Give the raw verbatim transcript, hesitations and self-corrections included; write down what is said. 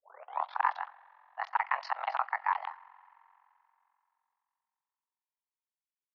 La frase d'estar cansat més el que calla.